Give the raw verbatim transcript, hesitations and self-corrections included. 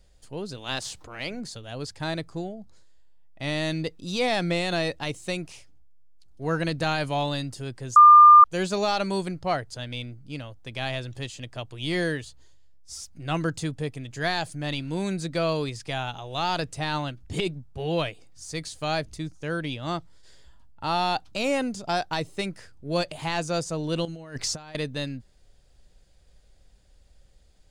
what was it, last spring? So that was kind of cool. And yeah, man, I, I think we're going to dive all into it because there's a lot of moving parts. I mean, you know, the guy hasn't pitched in a couple years. Number two pick in the draft many moons ago. He's got a lot of talent. Big boy. six five, two thirty, huh? Uh, and I, I think what has us a little more excited than